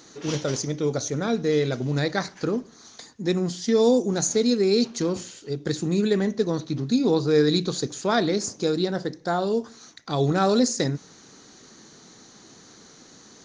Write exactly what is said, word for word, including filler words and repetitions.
un establecimiento educacional de la comuna de Castro, denunció una serie de hechos eh, presumiblemente constitutivos de delitos sexuales que habrían afectado a una adolescente